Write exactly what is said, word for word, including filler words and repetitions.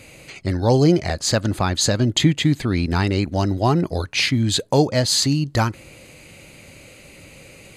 Enrolling at seven five seven, two two three, nine eight one one or choose O S C dot com.